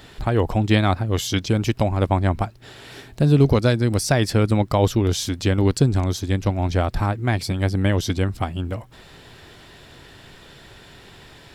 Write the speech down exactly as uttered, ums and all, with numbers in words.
他有空间啊，他有时间去动他的方向盘。但是如果在这个赛车这么高速的时间，如果正常的时间状况下，他 Max 应该是没有时间反应的、哦。